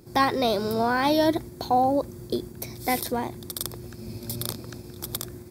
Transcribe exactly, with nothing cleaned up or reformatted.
that name, Wild Paul eight. That's why.